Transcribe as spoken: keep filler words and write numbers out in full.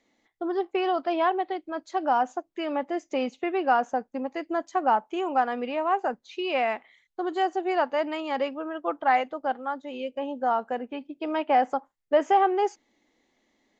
तो मुझे फ़ील होता है यार मैं तो इतना अच्छा गा सकती हूँ, मैं तो स्टेज पे भी गा सकती हूँ, मैं तो इतना अच्छा गाती हूँ गाना, मेरी आवाज़ अच्छी है। तो मुझे ऐसा फ़ील आता है नहीं यार एक बार मेरे को ट्राई तो करना चाहिए कहीं गा कर के कि, कि मैं कैसा वैसे हमने